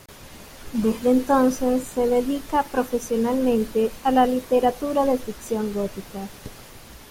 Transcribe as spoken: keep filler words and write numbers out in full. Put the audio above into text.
Desde entonces se dedica profesionalmente a la literatura de ficción gótica.